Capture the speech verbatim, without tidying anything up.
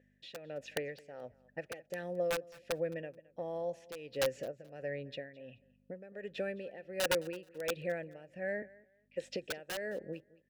show notes for yourself. I've got downloads for women of all stages of the mothering journey. Remember to join me every other week right here on Mother, because together we